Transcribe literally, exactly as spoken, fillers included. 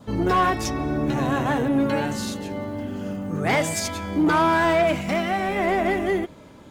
Mat and rest, rest my head.